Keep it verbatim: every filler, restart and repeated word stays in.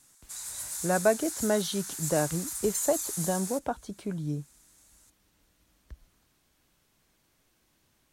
La baguette magique d'Harry est faite d'un bois particulier.